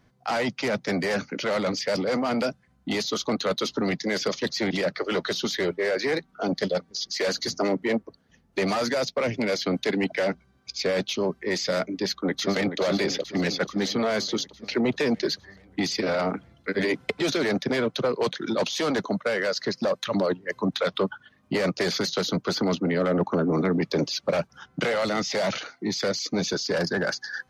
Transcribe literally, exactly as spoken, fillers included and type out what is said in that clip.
hay que atender, rebalancear la demanda, y estos contratos permiten esa flexibilidad, que fue lo que sucedió el día de ayer ante las necesidades que estamos viendo de más gas para generación térmica. Se ha hecho esa desconexión eventual de esa firmeza condicionada de estos remitentes, y se ha, eh, ellos deberían tener otra, otra la opción de compra de gas, que es la otra modalidad de contrato, y ante esa situación pues hemos venido hablando con algunos remitentes para rebalancear esas necesidades de gas.